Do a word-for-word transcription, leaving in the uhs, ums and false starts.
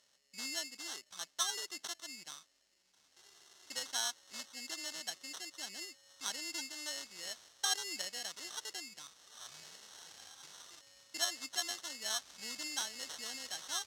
노무현들이 다 빨리 도착합니다. 그래서 이 공정로를 맡은 챔피언은 다른 공정로에 비해 빠른 레벨업을 하게 됩니다. 그런 이점을 살려 모든 라인을 지원을 가서